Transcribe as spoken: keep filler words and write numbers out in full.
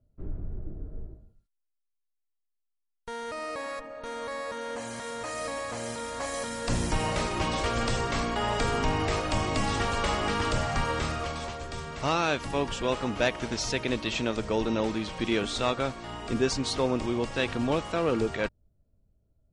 Hi folks, welcome back to the second edition of the Golden Oldies Video Saga. In this installment we will take a more thorough look at